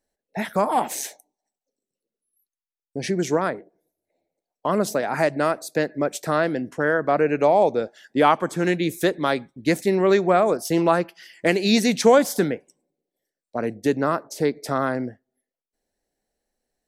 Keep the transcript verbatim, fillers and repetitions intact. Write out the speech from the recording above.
Back off. And she was right. Honestly, I had not spent much time in prayer about it at all. The, the opportunity fit my gifting really well. It seemed like an easy choice to me. But I did not take time